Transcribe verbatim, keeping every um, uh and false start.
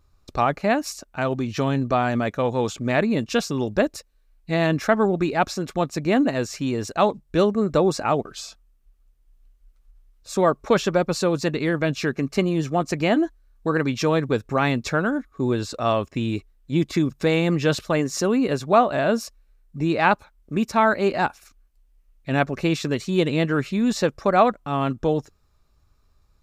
podcast. I will be joined by my co-host Maddie in just a little bit, and Trevor will be absent once again as he is out building those hours. So our push of episodes into AirVenture continues once again. We're going to be joined with Brian Turner, who is of the YouTube fame Just Plain Silly, as well as the app Meetar A F, an application that he and Andrew Hughes have put out on both